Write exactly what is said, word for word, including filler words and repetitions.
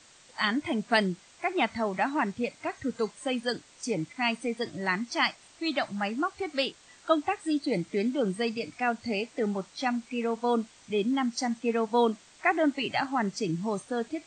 Án thành phần, các nhà thầu đã hoàn thiện các thủ tục xây dựng, triển khai xây dựng lán trại, huy động máy móc thiết bị, công tác di chuyển tuyến đường dây điện cao thế từ một trăm ki lô vôn đến năm trăm ki lô vôn. Các đơn vị đã hoàn chỉnh hồ sơ thiết